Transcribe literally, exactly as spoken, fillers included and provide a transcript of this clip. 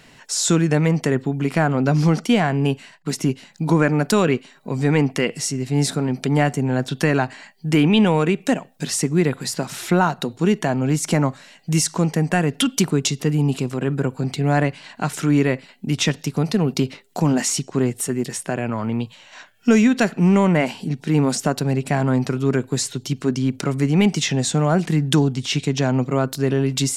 solidamente repubblicano da molti anni. Questi governatori ovviamente si definiscono impegnati nella tutela dei minori, però per seguire questo afflato puritano rischiano di scontentare tutti quei cittadini che vorrebbero continuare a fruire di certi contenuti con la sicurezza di restare anonimi. Lo Utah non è il primo stato americano a introdurre questo tipo di provvedimenti, ce ne sono altri dodici che già hanno provato delle leggi